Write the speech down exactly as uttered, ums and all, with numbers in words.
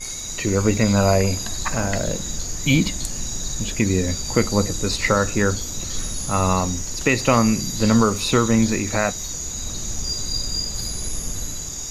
to everything that I uh, eat. I'll just give you a quick look at this chart here. Um, it's based on the number of servings that you've had